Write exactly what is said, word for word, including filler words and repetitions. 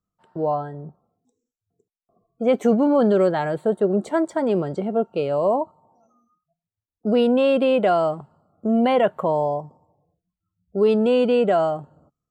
원. 이제 두 부분으로 나눠서 조금 천천히 먼저 해볼게요. We needed a miracle. We needed a